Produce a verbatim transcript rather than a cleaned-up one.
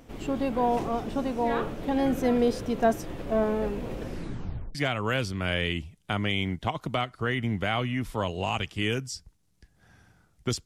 Entschuldigung, uh, Entschuldigung, ja? Können Sie mich die, das... Uh... He's got a resume. I mean, talk about creating value for a lot of kids. This